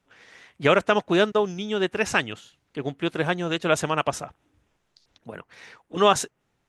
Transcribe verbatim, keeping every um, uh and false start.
Y ahora estamos cuidando a un niño de tres años, que cumplió tres años, de hecho, la semana pasada. Bueno, uno hace,